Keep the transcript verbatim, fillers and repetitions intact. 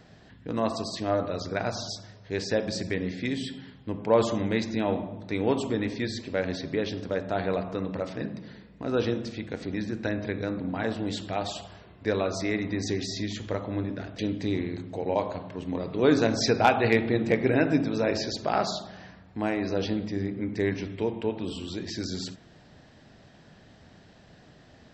E Nossa Senhora das Graças recebe esse benefício. No próximo mês tem, tem outros benefícios que vai receber, a gente vai estar relatando para frente, mas a gente fica feliz de estar entregando mais um espaço de lazer e de exercício para a comunidade. A gente coloca para os moradores, a ansiedade de repente é grande de usar esse espaço, mas a gente interditou todos esses espaços.